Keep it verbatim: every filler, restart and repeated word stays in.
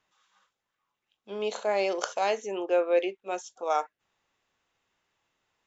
михаил хазин говорит москва